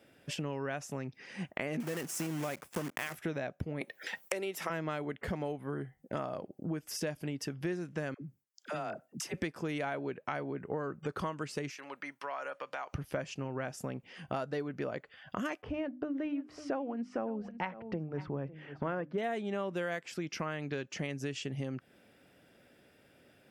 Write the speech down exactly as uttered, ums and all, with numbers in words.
professional wrestling. And then it seemed like from after that point, anytime I would come over uh, with Stephanie to visit them, uh, typically I would, I would, or the conversation would be brought up about professional wrestling. Uh, they would be like, I can't believe so-and-so's acting this way. Well, I'm like, yeah, you know, they're actually trying to transition him